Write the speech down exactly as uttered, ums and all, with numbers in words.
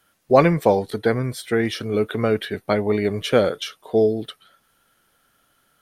One involved a demonstration locomotive by William Church, called